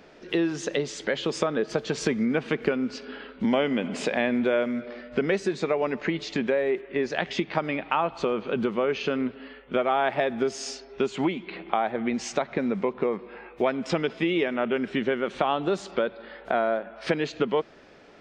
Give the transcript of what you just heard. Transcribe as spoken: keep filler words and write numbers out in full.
is a special Sunday. It's such a significant moment. And um, the message that I want to preach today is actually coming out of a devotion that I had this, this week. I have been stuck in the book of First Timothy, and I don't know if you've ever found this, but uh, finished the book.